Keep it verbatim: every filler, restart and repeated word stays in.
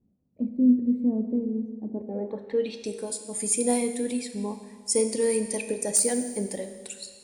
Esto incluye hoteles, apartamentos turísticos, oficinas de turismo, centro de interpretación, entre otros.